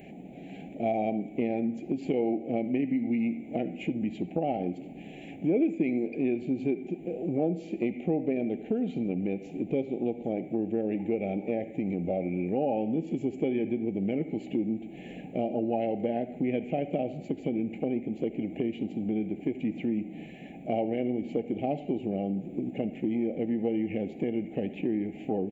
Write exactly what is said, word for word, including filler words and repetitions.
Um, and so uh, maybe we uh, shouldn't be surprised. The other thing is, is that once a proband occurs in the midst, it doesn't look like we're very good on acting about it at all. And this is a study I did with a medical student uh, a while back. We had five thousand six hundred twenty consecutive patients admitted to fifty-three uh, randomly selected hospitals around the country. Everybody had standard criteria for